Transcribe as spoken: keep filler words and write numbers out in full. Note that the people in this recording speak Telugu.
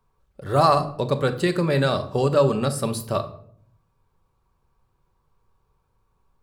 రా ఒక ప్రత్యేకమైన హోదా ఉన్న సంస్థ.